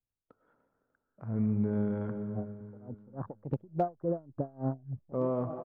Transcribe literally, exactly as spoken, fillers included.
هن. فراخ وكتاكيت بقى وكده انت. اه.